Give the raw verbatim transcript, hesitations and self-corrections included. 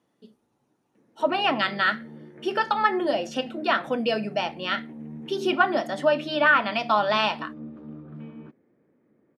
เพราะไม่อย่างนั้นนะพี่ก็ต้องมาเหนื่อยเช็คทุกอย่างคนเดียวอยู่แบบเนี้ยพี่คิดว่าเหนือจะช่วยพี่ได้นะในตอนแรกอะ